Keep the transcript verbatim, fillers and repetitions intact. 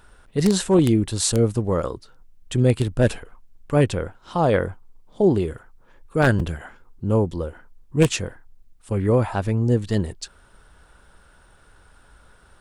It is for you to serve the world, to make it better, brighter, higher, holier, grander, nobler, richer, for your having lived in it.